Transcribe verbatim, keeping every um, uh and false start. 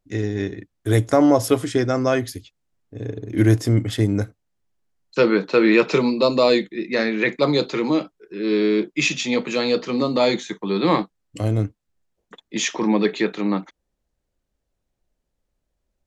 e, reklam masrafı şeyden daha yüksek. E, üretim şeyinden. Tabii tabii yatırımdan daha yük- yani reklam yatırımı e, iş için yapacağın yatırımdan daha yüksek oluyor değil mi? Aynen. İş kurmadaki yatırımdan.